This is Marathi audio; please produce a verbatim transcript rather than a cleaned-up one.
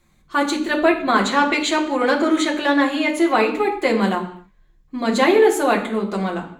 हा चित्रपट माझ्या अपेक्षा पूर्ण करू शकला नाही याचे वाईट वाटतेय मला. मजा येईल असं वाटलं होतं मला.